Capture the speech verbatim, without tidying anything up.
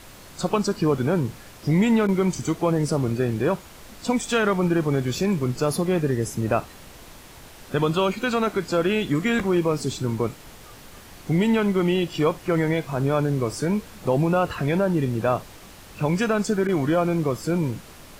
첫 번째 키워드는 국민연금 주주권 행사 문제인데요. 청취자 여러분들이 보내주신 문자 소개해드리겠습니다. 네, 먼저 휴대전화 끝자리 육일구이 번 쓰시는 분. 국민연금이 기업 경영에 관여하는 것은 너무나 당연한 일입니다. 경제단체들이 우려하는 것은